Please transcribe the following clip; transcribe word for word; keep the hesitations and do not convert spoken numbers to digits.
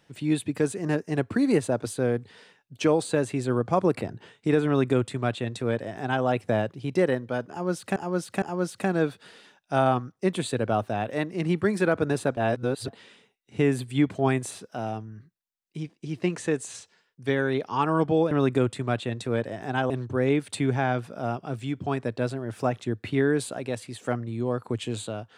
confused because in a in a previous episode, Joel says he's a Republican. He doesn't really go too much into it, and I like that he didn't. But I was I was I was kind of um, interested about that, and and he brings it up in this episode. His viewpoints. Um, he he thinks it's very honorable and really go too much into it. And I am brave to have uh, a viewpoint that doesn't reflect your peers. I guess he's from New York, which is uh,